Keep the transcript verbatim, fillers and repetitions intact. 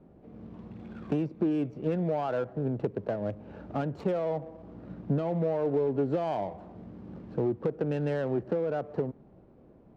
these beads in water, you can tip it that way, until no more will dissolve. So we put them in there and we fill it up to